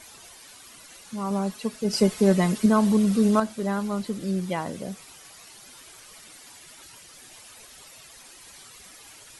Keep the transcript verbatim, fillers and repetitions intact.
Vallahi çok teşekkür ederim. İnan bunu duymak bile bana çok iyi geldi.